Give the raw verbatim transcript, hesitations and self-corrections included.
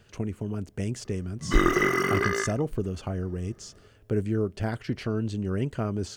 twenty-four month bank statements, I can settle for those higher rates. But if your tax returns and your income is